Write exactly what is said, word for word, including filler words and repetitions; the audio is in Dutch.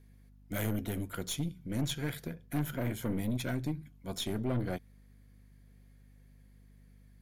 Wij hebben democratie, mensenrechten en vrijheid van meningsuiting, wat zeer belangrijk is.